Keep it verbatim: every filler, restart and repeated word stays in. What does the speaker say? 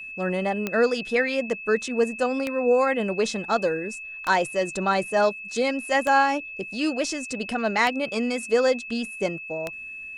Learning at an early period that virtue was its only reward and a wish in others, I says to myself, Jim, says I, if you wishes to become a magnate in this village, be sinful.